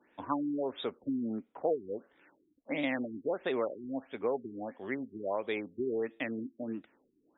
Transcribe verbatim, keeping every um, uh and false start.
Ohio Supreme Court, and I guess they were asked to go back, redraw. They did, and, and